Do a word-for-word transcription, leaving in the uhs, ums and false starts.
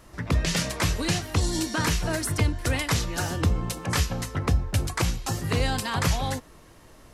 We're fooled by first impressions. They're not all